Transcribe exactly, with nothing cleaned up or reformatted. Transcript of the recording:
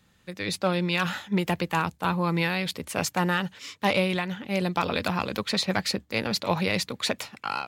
erityistoimia, mitä pitää ottaa huomioon. Ja just itse asiassa tänään tai eilen, eilen Palloliiton hallituksessa hyväksyttiin tämmöiset ohjeistukset äh,